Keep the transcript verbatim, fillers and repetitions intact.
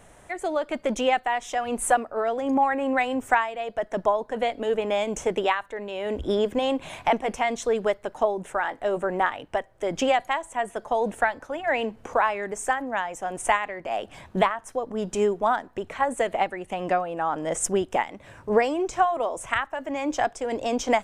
Here's a look at the G F S showing some early morning rain Friday, but the bulk of it moving into the afternoon, evening, and potentially with the cold front overnight. But the G F S has the cold front clearing prior to sunrise on Saturday. That's what we do want because of everything going on this weekend. Rain totals half of an inch up to an inch and a